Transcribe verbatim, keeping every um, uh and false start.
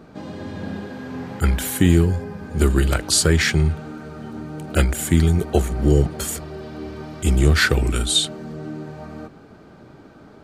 and feel the relaxation and feeling of warmth in your shoulders.